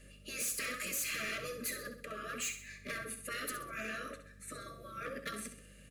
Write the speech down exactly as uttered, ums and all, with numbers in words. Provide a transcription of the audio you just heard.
He stuck his head into the barge and felt around for one of